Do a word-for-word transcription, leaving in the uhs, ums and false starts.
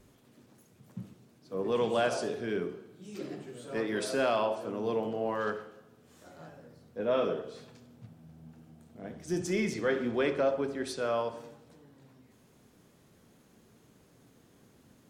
So a little less at who? You. At yourself, and a little more at others. Right? Because it's easy, right? You wake up with yourself.